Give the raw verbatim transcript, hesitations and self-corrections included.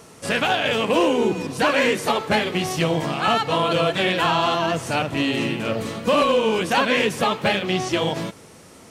Sévère, vous avez sans permission abandonné la Sapine. Vous avez sans permission